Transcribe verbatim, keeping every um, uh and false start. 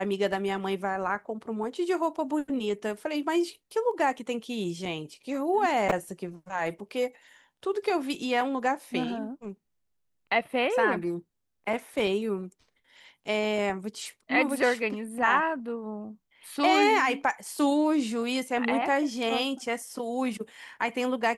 amiga da minha mãe vai lá, compra um monte de roupa bonita. Eu falei, mas que lugar que tem que ir, gente? Que rua é essa que vai? Porque tudo que eu vi, e é um lugar feio, Aham. É feio? sabe? É feio. É, vou te, É como eu vou te explicar? desorganizado? É, aí Sujo? pa- sujo, isso, é É? muita gente, é sujo. Aí tem lugar